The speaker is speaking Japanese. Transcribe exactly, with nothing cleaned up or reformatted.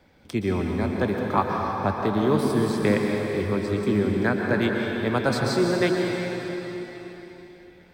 できるようになったりとか、バッテリーを数字で表示できるようになったり、また写真がね